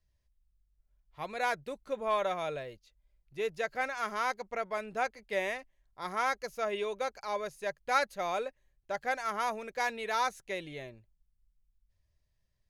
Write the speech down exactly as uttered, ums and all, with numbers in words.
हमरा दुख भऽ रहल अछि जे जखन अहाँक प्रबंधककेँ अहाँक सहयोगक आवश्यकता छल तखन अहाँ हुनका निराश कयलियनि।